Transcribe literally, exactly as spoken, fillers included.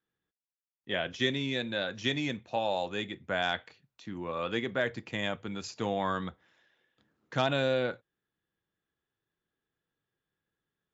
Yeah, Ginny and uh, Ginny and Paul, they get back to uh, they get back to camp in the storm. Kind of